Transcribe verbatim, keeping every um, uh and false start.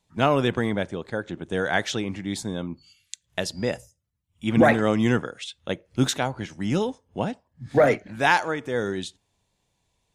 not only are they bringing back the old characters, but they're actually introducing them as myth, even right. in their own universe. Like, Luke Skywalker's real? What? Right. That right there is